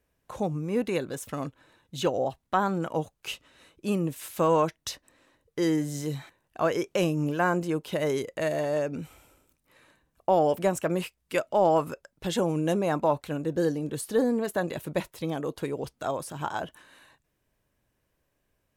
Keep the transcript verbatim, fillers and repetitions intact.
kommer ju delvis från Japan och infört i, ja, i England, U K, eh, av ganska mycket av personer med en bakgrund i bilindustrin med ständiga förbättringar, då Toyota och så här.